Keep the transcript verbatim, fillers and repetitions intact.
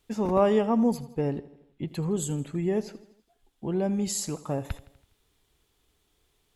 I tḍeyyeɛ am uḍebbal i tthuzzun tuyat ula mi yesselqaf.